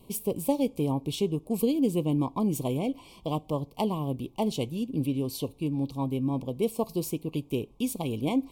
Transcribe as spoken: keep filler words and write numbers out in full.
arrêtés a empêché de couvrir les événements en Israël, rapporte Al Arabi Al Jadid, une vidéo circule montrant des membres des forces de sécurité israéliennes